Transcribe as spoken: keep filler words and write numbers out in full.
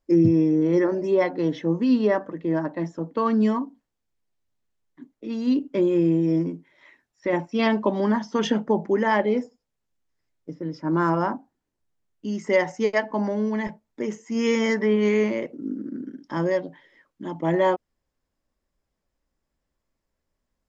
Eh, era un día que llovía, porque acá es otoño, y eh, se hacían como unas ollas populares, que se les llamaba, y se hacía como una especie de, a ver, una palabra,